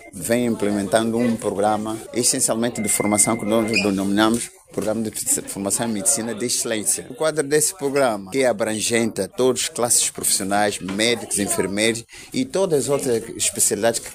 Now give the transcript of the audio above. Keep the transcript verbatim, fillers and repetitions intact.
vem implementando um programa essencialmente de formação que nós denominamos Programa de Formação em Medicina de Excelência. O quadro desse programa, que é abrangente a todas as classes profissionais, médicos, enfermeiros e todas as outras especialidades que